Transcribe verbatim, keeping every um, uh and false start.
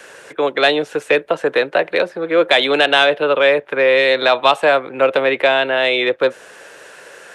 como que el año sesenta, setenta, creo, si me equivoco, cayó una nave extraterrestre en las bases norteamericanas y después